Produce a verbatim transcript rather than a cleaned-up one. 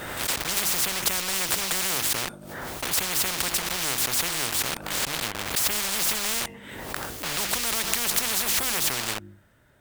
Birisi seni kendine yakın görüyorsa, seni sempatik buluyorsa, seviyorsa, sevgisini dokunarak gösterirse şöyle söylerim.